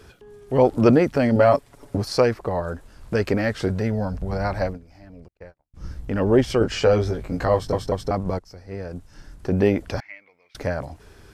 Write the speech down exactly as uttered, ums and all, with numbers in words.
Well, the neat thing about with Safeguard, they can actually deworm without having to handle the cattle. You know, research shows that it can cost us five bucks a head to de to handle those cattle.